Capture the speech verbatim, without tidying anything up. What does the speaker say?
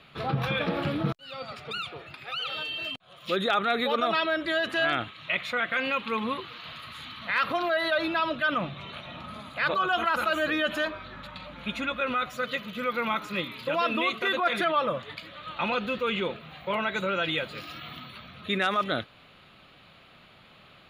বলছি আপনার কি কোনো নাম এন্ট্রি হয়েছে? একশো একান্ন প্রভু। এখন এই এই নাম কেন? এত লোক রাস্তা বেরিয়েছে, কিছু লোকের মাস্ক আছে, কিছু লোকের মাস্ক নেই। তোমার দূত কি করছে বলো? আমার দূত ওই যে করোনাকে ধরে দাঁড়িয়ে আছে। কি নাম আপনার?